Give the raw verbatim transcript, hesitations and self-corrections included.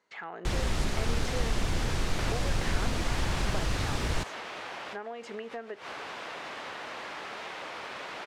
challenges and to overcome life challenges. Not only to meet them, but